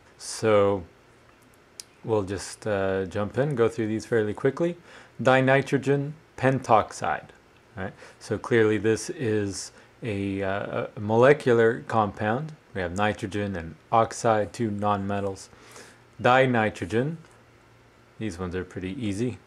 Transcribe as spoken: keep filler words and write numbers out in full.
So we'll just uh, jump in, go through these fairly quickly. Dinitrogen pentoxide. Right? So clearly this is a, uh, a molecular compound. We have nitrogen and oxide, two nonmetals. Dinitrogen, these ones are pretty easy.